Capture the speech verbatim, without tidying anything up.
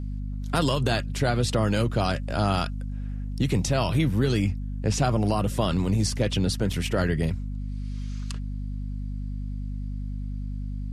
I love that Travis d'Arnaud cut. Uh, you can tell he really is having a lot of fun when he's sketching the Spencer Strider game.